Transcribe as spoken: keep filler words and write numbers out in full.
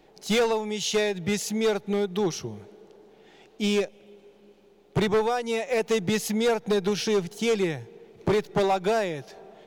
Тело вмещает бессмертную душу, и пребывание этой бессмертной души в теле предполагает,